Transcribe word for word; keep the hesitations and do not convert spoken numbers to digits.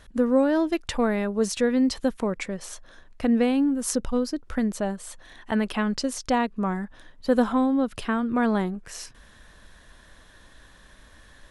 The Royal Victoria was driven to the fortress, conveying the supposed princess and the Countess Dagmar to the home of Count Marlanx.